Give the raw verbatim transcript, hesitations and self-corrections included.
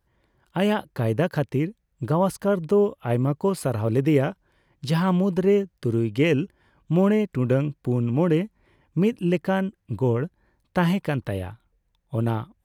ᱟᱭᱟᱜ ᱠᱟᱭᱫᱟ ᱠᱷᱟᱹᱛᱤᱨ ᱜᱟᱣᱟᱥᱠᱟᱨ ᱫᱚ ᱟᱭᱢᱟ ᱠᱚ ᱥᱟᱨᱦᱟᱣ ᱞᱮᱫᱮᱭᱟ, ᱡᱟᱦᱟᱸ ᱢᱩᱫᱽᱨᱮ ᱛᱩᱨᱩᱭᱜᱮᱞ ᱢᱚᱲᱮ ᱴᱩᱰᱟᱹᱜ ᱯᱩᱱ ᱢᱚᱲᱮ ᱢᱤᱛ ᱞᱮᱠᱟᱱ ᱜᱚᱲ ᱛᱟᱦᱮᱸ ᱠᱟᱱ ᱛᱟᱭᱟ ᱾ ᱚᱱᱟ